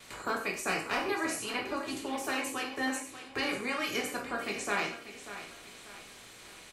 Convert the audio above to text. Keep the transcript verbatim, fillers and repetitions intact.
perfect size. I've never seen a pokey tool size like this, but it really is the perfect size.